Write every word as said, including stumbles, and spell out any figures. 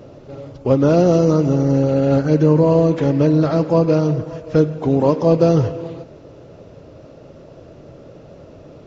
وما أدراك ما العقبة فك رقبة